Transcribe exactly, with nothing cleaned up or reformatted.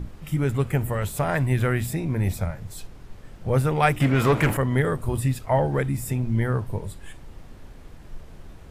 he was looking for a sign. He's already seen many signs. It wasn't like he was looking for miracles. He's already seen miracles.